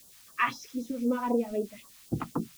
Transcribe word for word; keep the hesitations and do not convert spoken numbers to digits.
aski susmagarria baita.